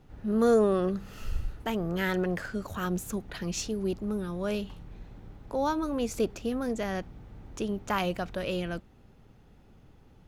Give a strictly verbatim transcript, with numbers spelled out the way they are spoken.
มึงแต่งงานมันคือความสุขทั้งชีวิตมึงนะเว้ยกูว่ามึงมีสิทธิ์ที่มึงจะจริงใจกับตัวเองแล้ว